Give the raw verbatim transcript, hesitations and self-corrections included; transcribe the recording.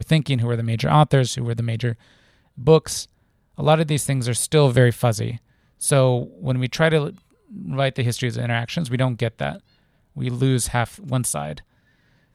thinking, who are the major authors, who were the major books. A lot of these things are still very fuzzy. So when we try to write the histories of interactions, we don't get that. We lose half one side.